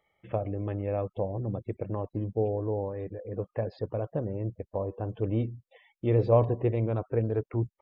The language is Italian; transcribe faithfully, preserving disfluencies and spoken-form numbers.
farlo in maniera autonoma, ti prenoti il volo e, e l'hotel separatamente, poi tanto lì i resort ti vengono a prendere tutto